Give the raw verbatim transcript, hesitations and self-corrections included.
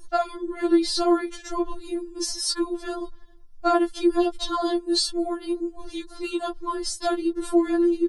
I'm really sorry to trouble you, Missus Scoville, but if you have time this morning, will you clean up my study before I leave?